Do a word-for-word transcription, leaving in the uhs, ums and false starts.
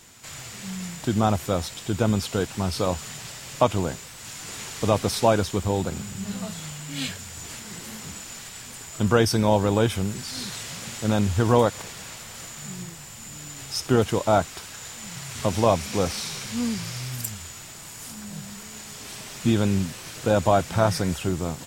to manifest, to demonstrate myself utterly, without the slightest withholding. Embracing all relations in an heroic spiritual act of love, bliss. Even thereby passing through the